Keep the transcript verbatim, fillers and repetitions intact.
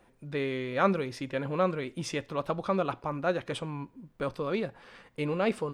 de Android, si tienes un Android, y si esto lo estás buscando en las pantallas, que son peor todavía, en un iPhone